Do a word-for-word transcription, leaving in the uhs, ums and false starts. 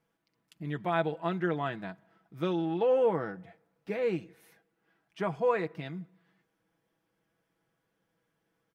In your Bible, underline that. The Lord gave Jehoiakim